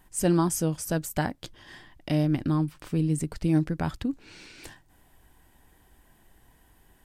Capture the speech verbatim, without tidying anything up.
seulement sur Substack. Euh, maintenant, vous pouvez les écouter un peu partout.